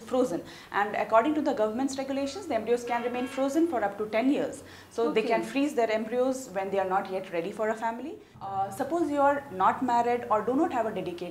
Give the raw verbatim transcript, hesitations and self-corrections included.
frozen, and according to the government's regulations, the embryos can remain frozen for up to ten years. So okay. they can freeze their embryos when they are not yet ready for a family. Uh, suppose you are not married or do not have a dedicated